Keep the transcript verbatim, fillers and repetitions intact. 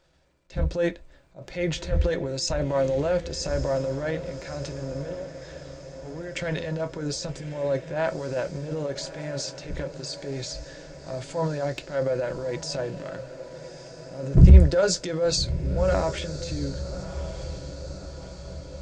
template, a page template with a sidebar on the left, a sidebar on the right, and content in the middle. What we're trying to end up with is something more like that, where that middle expands to take up the space uh, formerly occupied by that right sidebar. Uh, the theme does give us one option to